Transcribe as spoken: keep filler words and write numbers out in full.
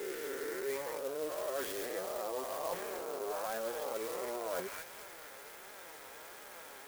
Pilot twenty twenty-one.